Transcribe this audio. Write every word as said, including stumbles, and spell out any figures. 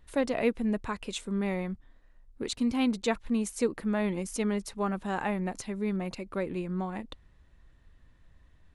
Freda opened the package from Miriam, which contained a Japanese silk kimono similar to one of her own that her roommate had greatly admired.